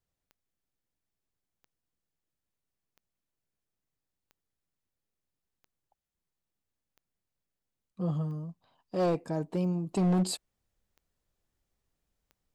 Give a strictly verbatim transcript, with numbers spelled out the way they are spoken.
Aham. É, cara, tem, tem muitos.